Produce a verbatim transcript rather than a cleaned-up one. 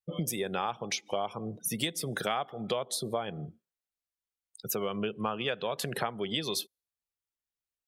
sie ihr nach und sprachen, sie geht zum Grab, um dort zu weinen. Als aber Maria dorthin kam, wo Jesus war,